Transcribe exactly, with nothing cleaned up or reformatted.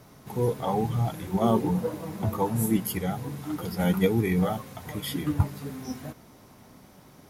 ko awuha iwabo bakawumubikira akazajya awureba akishima